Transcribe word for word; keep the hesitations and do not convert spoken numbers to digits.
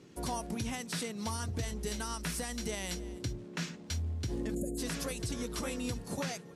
Comprehension, mind bending, I'm sending infectious straight to your cranium quick.